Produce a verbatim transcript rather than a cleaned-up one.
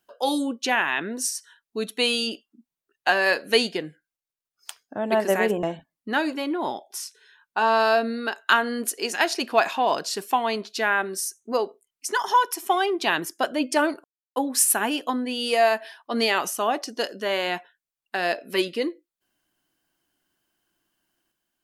all jams would be uh, vegan. Oh, no, they're really no. No, they're not. Um, and it's actually quite hard to find jams. Well, it's not hard to find jams, but they don't all say on the uh, on the outside that they're uh, vegan.